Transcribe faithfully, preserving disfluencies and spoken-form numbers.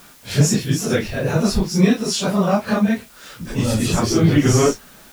Ich weiß nicht, wie ist das eigentlich? Hat das funktioniert, das Stefan Raab Comeback? Ich, ich habe irgendwie gehört,